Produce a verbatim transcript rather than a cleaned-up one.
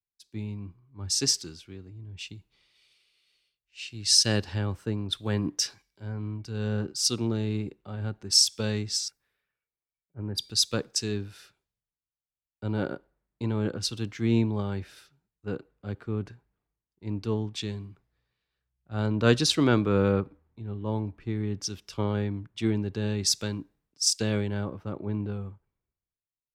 it's been my sister's, really. You know, she she said how things went, and uh, suddenly I had this space and this perspective and a, you know, a sort of dream life that I could indulge in. And I just remember, you know, long periods of time during the day spent staring out of that window